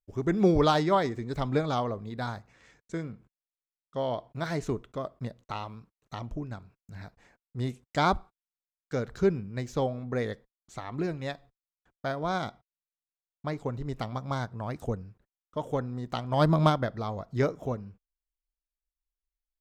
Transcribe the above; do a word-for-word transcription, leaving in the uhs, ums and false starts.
คือเป็นหมู่รายย่อยถึงจะทำเรื่องราวเหล่านี้ได้ซึ่งก็ง่ายสุดก็เนี่ยตามตามผู้นำนะฮะมีกราฟเกิดขึ้นในทรงเบรกสามเรื่องนี้แปลว่าไม่คนที่มีตังค์มากๆน้อยคนก็คนมีตังค์น้อยมากๆแบบเราอ่ะเยอะคน